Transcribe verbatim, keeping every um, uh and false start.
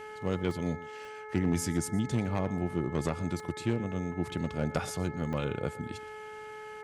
weil wir so ein regelmäßiges Meeting haben, wo wir über Sachen diskutieren und dann ruft jemand rein, das sollten wir mal öffentlich